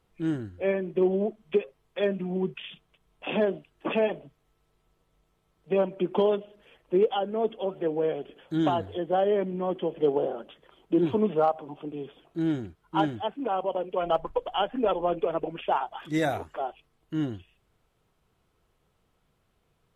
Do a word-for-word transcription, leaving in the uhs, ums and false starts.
mm. and the, the and would have have them because they are not of the world, mm. but as I am not of the world. Mm. Mm. Mm. Yeah. Mm.